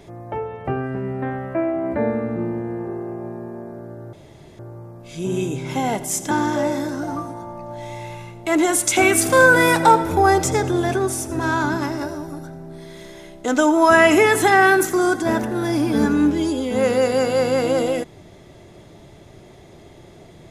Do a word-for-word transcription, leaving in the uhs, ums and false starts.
He had style in his tastefully appointed little smile, in the way his hands flew deftly in the air.